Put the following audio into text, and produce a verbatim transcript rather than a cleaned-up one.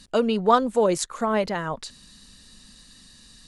Only one voice cried out,